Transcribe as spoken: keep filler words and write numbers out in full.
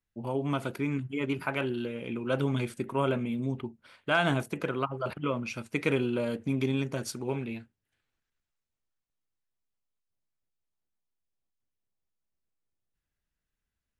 وهم فاكرين ان هي دي الحاجه اللي اللي اولادهم هيفتكروها لما يموتوا. لا، انا هفتكر اللحظه الحلوه، مش هفتكر ال اتنين جنيه اللي انت هتسيبهم لي يعني.